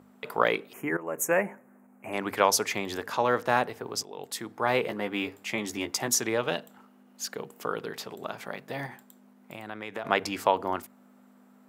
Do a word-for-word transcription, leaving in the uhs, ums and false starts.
like right here, let's say. And we could also change the color of that if it was a little too bright, and maybe change the intensity of it. Let's go further to the left right there. And I made that my default going.